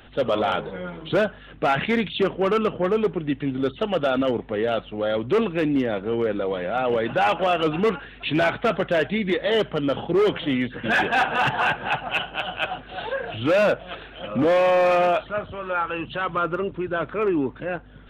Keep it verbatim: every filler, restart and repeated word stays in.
څه بلا ده څه په اخر کې چې خوړل خوړل پر دې پنځلسمه دانه ور په یاد شو او دل غنی هغه ویل وای ها وای دا خو هغه زموږ شناخته په ټاټي دي ای په نخرو کښې زه نو تاسو له هغه چا بادرنګ پیدا کړی و که